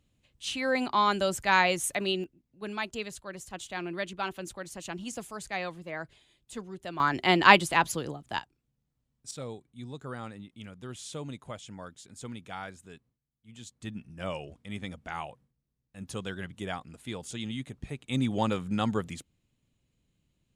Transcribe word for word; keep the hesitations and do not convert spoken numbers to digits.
cheering on those guys. I mean, when Mike Davis scored his touchdown, when Reggie Bonnafon scored his touchdown, he's the first guy over there to root them on, and I just absolutely love that. So you look around, and you know there's so many question marks and so many guys that you just didn't know anything about until they're going to get out in the field. So you know you could pick any one of number of these